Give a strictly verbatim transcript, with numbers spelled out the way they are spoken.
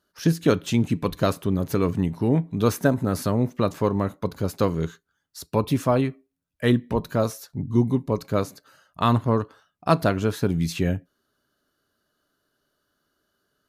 Wszystkie odcinki podcastu Na Celowniku dostępne są w platformach podcastowych Spotify, Apple Podcast, Google Podcast, Anchor, a także w serwisie